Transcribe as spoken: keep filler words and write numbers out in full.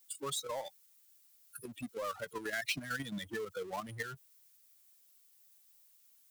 It's worse at all. I think people are hyper-reactionary and they hear what they want to hear.